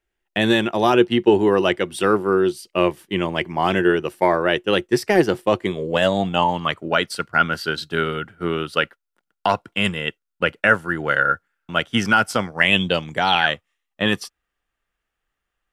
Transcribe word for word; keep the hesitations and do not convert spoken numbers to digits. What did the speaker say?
And then a lot of people who are like observers of, you know, like monitor the far right, they're like, this guy's a fucking well-known like white supremacist dude who's like up in it, like everywhere. Like he's not some random guy. And it's